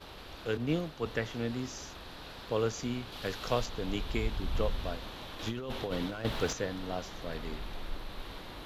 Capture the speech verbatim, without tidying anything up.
A new protectionist policy has caused the Nikkei to drop by zero point nine percent last Friday.